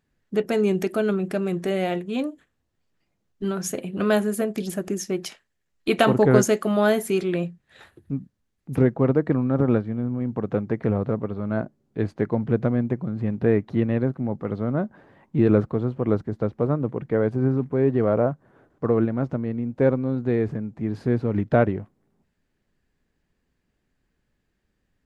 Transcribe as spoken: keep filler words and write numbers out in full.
dependiente económicamente de alguien, no sé, no me hace sentir satisfecha. Y Porque tampoco re- sé cómo decirle. recuerda que en una relación es muy importante que la otra persona esté completamente consciente de quién eres como persona y de las cosas por las que estás pasando, porque a veces eso puede llevar a problemas también internos de sentirse solitario.